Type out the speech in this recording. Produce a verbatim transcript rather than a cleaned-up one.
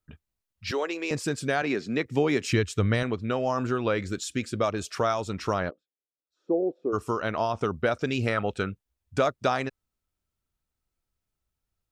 Joining me in Cincinnati is Nick Vujicic, the man with no arms or legs that speaks about his trials and triumphs. Soul surfer and author Bethany Hamilton, Duck Dynasty.